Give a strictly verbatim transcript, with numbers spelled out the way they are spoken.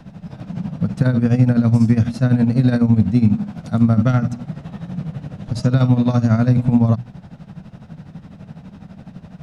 والتابعين لهم بإحسان إلى يوم الدين. أما بعد، فسلام الله عليكم ورحمة الله.